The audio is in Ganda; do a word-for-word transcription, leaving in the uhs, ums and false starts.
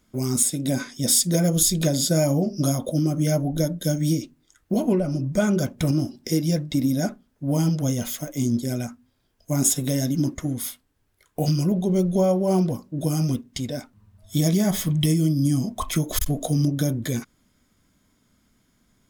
Wansega yasigala busigazaawo ng'akuuma bya bugagga bye. Wabula mu bbanga ttono eryaddirira Wambwa yafa enjala. Wansega yali mutuufu. Omulugube gwa Wambwa gwamwettira. Yali afuddeyo nnyo ku ky'okufuuka omugagga.